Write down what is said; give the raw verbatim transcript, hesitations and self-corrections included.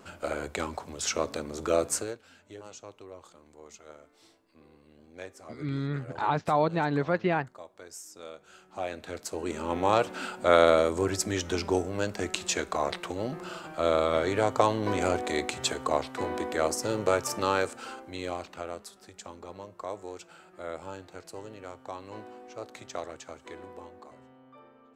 կյանքումս շատ եմ զգացել եւ շատ ուրախ եմ, որ մեծ ավելի կապես հայ ընթերցողի համար, որից միշտ դժգոհում են, թե քիչ է կարդում, իրականում իհարկե քիչ է կարդում, պիտի ասեմ, բայց նաև մի արդարացուցիչ հանգամանք կա, որ հայ ընթերցողին իրականում շատ քիչ առաջարկելու բան կա։